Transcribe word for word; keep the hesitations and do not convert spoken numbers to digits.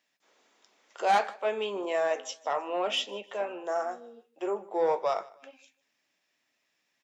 как поменять помощника на другого